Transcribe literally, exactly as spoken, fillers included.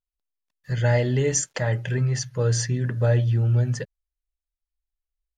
Rayleigh's scattering is perceived by humans